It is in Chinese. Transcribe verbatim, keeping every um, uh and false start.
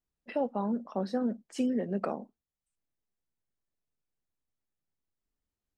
票房好像惊人的高。